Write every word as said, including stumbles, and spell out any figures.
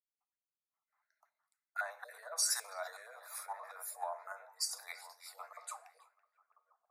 Eine erste Reihe von Reformen ist rechtlicher Natur.